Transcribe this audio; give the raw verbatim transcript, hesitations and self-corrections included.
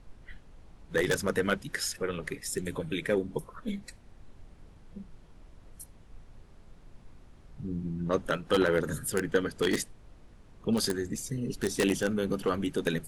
De ahí las matemáticas fueron lo que se me complicaba un poco. No tanto, la verdad. Ahorita me estoy, ¿cómo se les dice? Especializando en otro ámbito de la